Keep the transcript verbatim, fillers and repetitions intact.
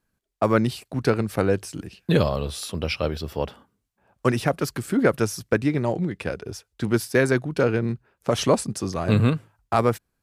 aber nicht gut darin verletzlich. Ja, das unterschreibe ich sofort. Und ich habe das Gefühl gehabt, dass es bei dir genau umgekehrt ist. Du bist sehr, sehr gut darin, verschlossen zu sein, mhm. aber